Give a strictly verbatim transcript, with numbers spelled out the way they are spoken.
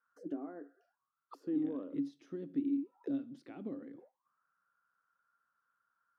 It's dark. Seen yeah, what? It's trippy. Uh, Sky Burial.